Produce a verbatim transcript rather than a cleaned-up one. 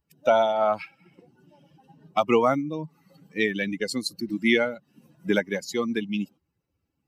está aprobando eh, la indicación sustitutiva de la creación del Ministerio